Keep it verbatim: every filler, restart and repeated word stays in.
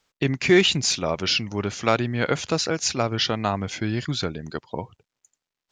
Im Kirchenslawischen wurde Wladimir öfters als slawischer Name für Jerusalem gebraucht.